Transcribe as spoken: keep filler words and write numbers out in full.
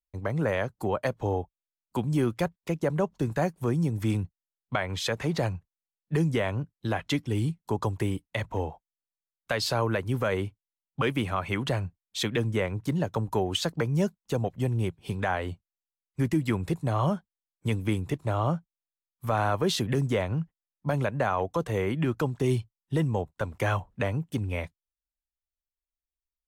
bán lẻ của Apple, cũng như cách các giám đốc tương tác với nhân viên, bạn sẽ thấy rằng đơn giản là triết lý của công ty Apple. Tại sao là như vậy? Bởi vì họ hiểu rằng sự đơn giản chính là công cụ sắc bén nhất cho một doanh nghiệp hiện đại. Người tiêu dùng thích nó, nhân viên thích nó. Và với sự đơn giản, ban lãnh đạo có thể đưa công ty lên một tầm cao đáng kinh ngạc.